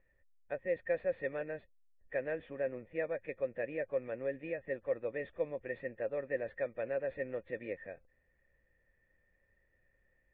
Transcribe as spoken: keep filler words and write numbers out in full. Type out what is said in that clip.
Hace escasas semanas, Canal Sur anunciaba que contaría con Manuel Díaz el cordobés como presentador de las campanadas en Nochevieja.